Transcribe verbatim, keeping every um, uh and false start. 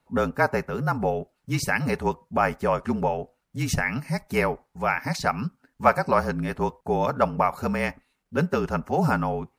đờn ca tài tử Nam Bộ, di sản nghệ thuật bài chòi Trung Bộ, di sản hát chèo và hát sẩm và các loại hình nghệ thuật của đồng bào Khmer đến từ thành phố Hà Nội